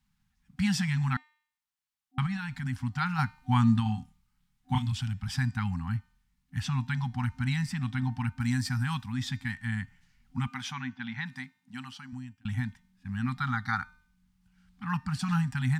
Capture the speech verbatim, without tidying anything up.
Piensen en una la vida hay que disfrutarla cuando, cuando se le presenta a uno. ¿eh? Eso lo tengo por experiencia y lo tengo por experiencias de otros. Dice que eh, una persona inteligente, yo no soy muy inteligente, se me nota en la cara, pero las personas inteligentes